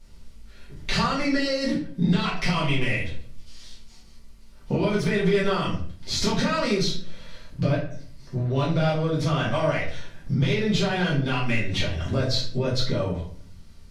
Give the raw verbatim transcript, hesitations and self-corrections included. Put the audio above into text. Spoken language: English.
Commie-made, not commie-made. Well, what if it's made in Vietnam? Still commies, but one battle at a time. All right, made in China, not made in China. Let's let's go